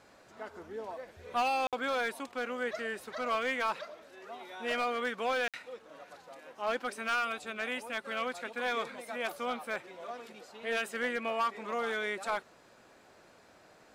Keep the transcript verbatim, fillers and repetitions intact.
Kako je bilo? A, bilo je super, uvjeti su prva liga, nije moglo biti bolje, ali ipak se nadam da će na Risnjaku i na Lučka Trelu sijati sunce i da se vidimo u ovakvom broju ili čak